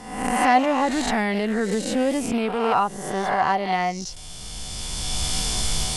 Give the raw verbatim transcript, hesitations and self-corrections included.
Sandra had returned, and her gratuitous neighborly offices were at an end.